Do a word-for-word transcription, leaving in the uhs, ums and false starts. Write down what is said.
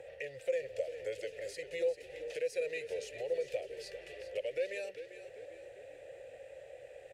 enfrenta desde el principio tres enemigos monumentales: la pandemia,